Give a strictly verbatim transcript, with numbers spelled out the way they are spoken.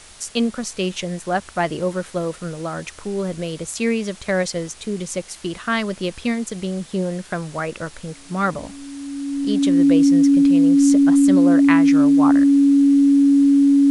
Incrustations left by the overflow from the large pool had made a series of terraces two to six feet high with the appearance of being hewn from white or pink marble, each of the basins containing a similar azure water.